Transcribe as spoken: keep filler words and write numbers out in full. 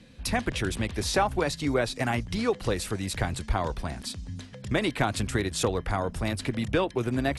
Temperatures make the Southwest U S an ideal place for these kinds of power plants. Many concentrated solar power plants could be built within the next